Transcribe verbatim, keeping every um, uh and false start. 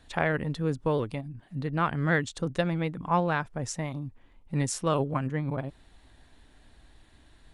retired into his bowl again, and did not emerge till Demi made them all laugh by saying, in his slow, wondering way,